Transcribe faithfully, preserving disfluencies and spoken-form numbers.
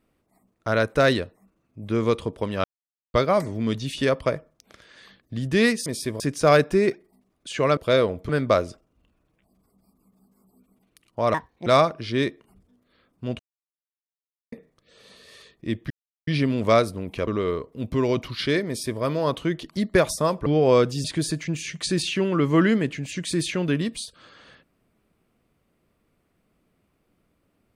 à la taille de votre première. Pas grave, vous modifiez après. L'idée, c'est de s'arrêter sur la après, on peut même base. Voilà. Là, j'ai mon truc. Et puis, j'ai mon vase. Donc, on peut le, on peut le retoucher. Mais c'est vraiment un truc hyper simple. Pour euh, dire que c'est une succession, le volume est une succession d'ellipses.